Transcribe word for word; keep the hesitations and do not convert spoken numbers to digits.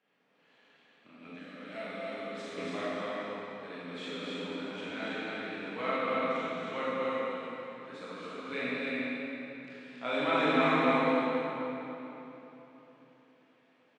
Además del marco